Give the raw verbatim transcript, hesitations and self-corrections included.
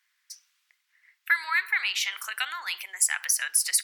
For more information, click on the link in this episode's description.